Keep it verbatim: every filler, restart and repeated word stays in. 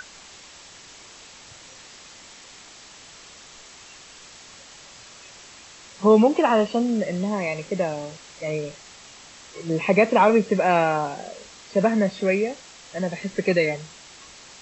هو ممكن علشان انها يعني كده، يعني الحاجات العربي بتبقى شبهنا شوية، انا بحس كده يعني.